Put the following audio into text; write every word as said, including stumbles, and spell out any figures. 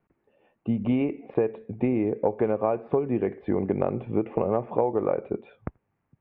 Die G Z D, auch Generalzolldirektion genannt, wird von einer Frau geleitet.